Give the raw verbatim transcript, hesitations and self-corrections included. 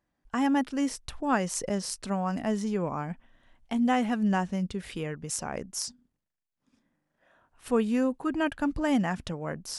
I am at least twice as strong as you are, and I have nothing to fear besides." For you could not complain afterwards.